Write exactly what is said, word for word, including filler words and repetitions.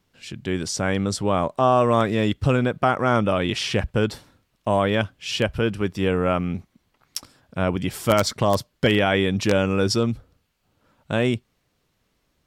Should do the same as well. All right, yeah, you're pulling it back round, are you, Shepherd? Are you, Shepherd, with your um, uh, with your first class B A in journalism? Hey,